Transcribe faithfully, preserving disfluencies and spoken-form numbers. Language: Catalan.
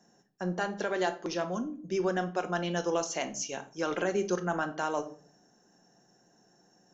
En tant treballat pujar amunt, viuen en permanent adolescència, i el rèdit ornamental el